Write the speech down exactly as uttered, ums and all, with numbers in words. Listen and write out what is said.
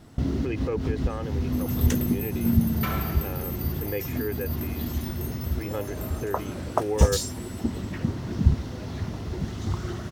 really focused on, and we need help from the community um, to make sure that these three hundred thirty-four